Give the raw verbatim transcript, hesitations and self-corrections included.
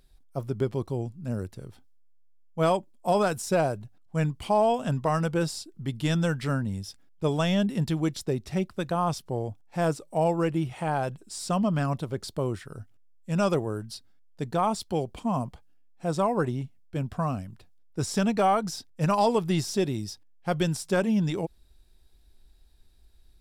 of the biblical narrative. Well, all that said, when Paul and Barnabas begin their journeys, the land into which they take the gospel has already had some amount of exposure. In other words, the gospel pump has already been primed. The synagogues in all of these cities have been studying the Old